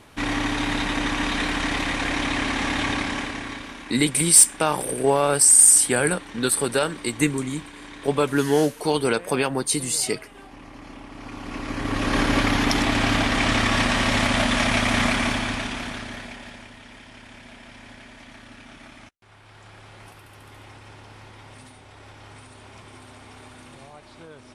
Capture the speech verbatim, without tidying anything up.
L'église paroissiale Notre-Dame est démolie, probablement au cours de la première moitié du siècle. Watch this.